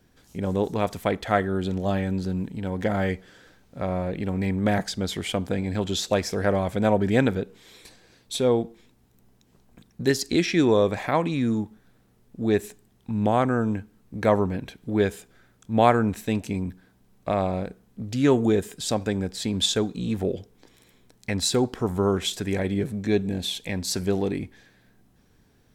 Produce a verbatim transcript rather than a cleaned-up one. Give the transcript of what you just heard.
You know, they'll, they'll have to fight tigers and lions and, you know, a guy, uh, you know, named Maximus or something, and he'll just slice their head off, and that'll be the end of it. So this issue of how do you, with modern government, with modern thinking, uh, deal with something that seems so evil and so perverse to the idea of goodness and civility.